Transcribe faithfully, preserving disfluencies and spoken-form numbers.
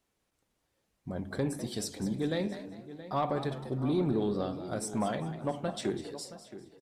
Mein künstliches Kniegelenk arbeitet problemloser als mein noch natürliches.